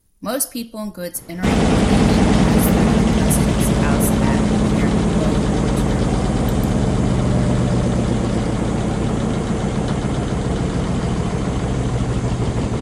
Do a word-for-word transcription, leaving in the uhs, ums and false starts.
Most people and goods entering Canadian customs outside near World War Two.